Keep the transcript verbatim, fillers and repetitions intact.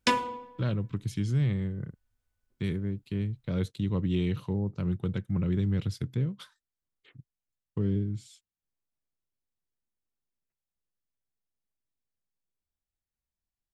Claro, porque si es de, de, de que cada vez que llego a viejo también cuenta como Navidad y me reseteo, pues